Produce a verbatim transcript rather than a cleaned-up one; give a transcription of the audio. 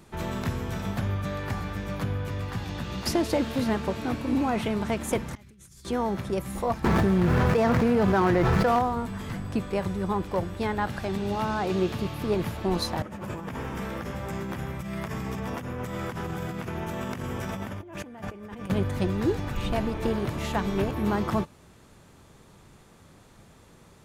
Ça, c'est le plus important pour moi. J'aimerais que cette tradition qui est forte, qui perdure dans le temps, qui perdure encore bien après moi, et mes petites filles, elles feront ça. Je m'appelle Marguerite Rémy, j'ai habité Charmey, ma grand